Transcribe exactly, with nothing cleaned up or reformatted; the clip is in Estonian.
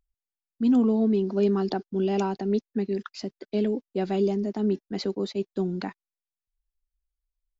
Minu looming võimaldab mul elada mitmekülgset elu ja väljendada mitmesuguseid tunge.